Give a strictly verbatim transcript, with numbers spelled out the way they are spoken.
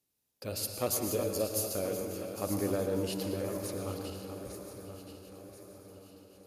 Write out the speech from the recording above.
Das passende Ersatzteil haben wir leider nicht mehr auf Lager.